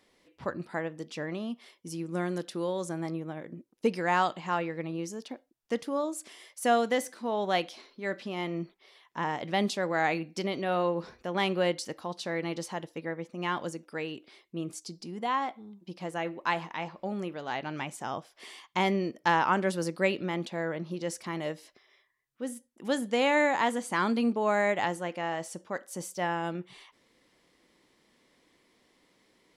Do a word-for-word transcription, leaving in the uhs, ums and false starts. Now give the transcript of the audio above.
Important part of the journey is you learn the tools and then you learn, figure out how you're going to use the, tr- the tools. So this whole like European uh, adventure where I didn't know the language, the culture, and I just had to figure everything out was a great means to do that because I, I, I only relied on myself. And uh, Anders was a great mentor, and he just kind of was was there as a sounding board, as like a support system.